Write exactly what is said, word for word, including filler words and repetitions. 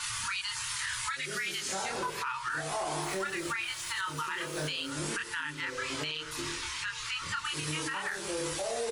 greatest, we're the greatest superpower. We're the greatest in a lot of things, but not everything. So things that we can do better.